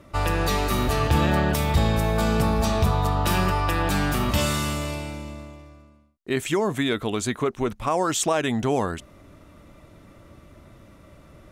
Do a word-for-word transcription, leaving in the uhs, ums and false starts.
If your vehicle is equipped with power sliding doors,